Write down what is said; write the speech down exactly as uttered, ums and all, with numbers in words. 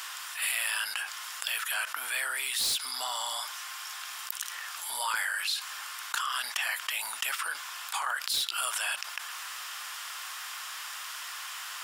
and they've got very small wires contacting different parts of that